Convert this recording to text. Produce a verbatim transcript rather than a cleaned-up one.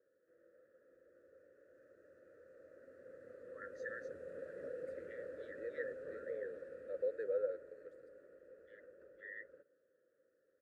¿A dónde va la conversación?